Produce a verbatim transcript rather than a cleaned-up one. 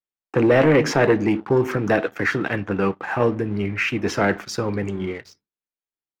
The letter excitedly pulled from that official envelope held the news she desired for so many years.